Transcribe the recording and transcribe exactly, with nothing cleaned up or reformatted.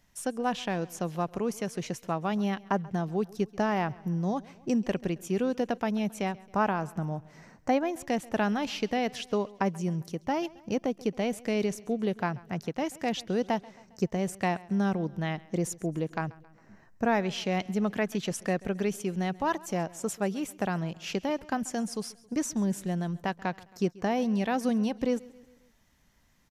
соглашаются в вопросе существования одного Китая, но интерпретируют это понятие по-разному. Тайваньская сторона считает, что один Китай – это Китайская республика, а китайская, что это Китайская народная республика. Правящая Демократическая прогрессивная партия со своей стороны считает консенсус бессмысленным, так как Китай ни разу не признал